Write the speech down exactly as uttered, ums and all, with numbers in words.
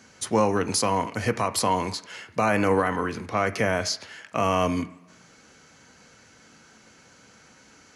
well-written song, hip-hop songs by No Rhyme or Reason podcast. Um,